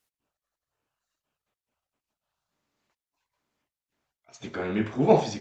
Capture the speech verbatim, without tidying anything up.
C'était quand même éprouvant physiquement.